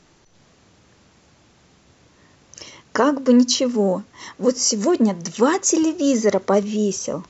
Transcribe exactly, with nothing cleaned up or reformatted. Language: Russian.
как бы ничего вот сегодня два телевизора повесил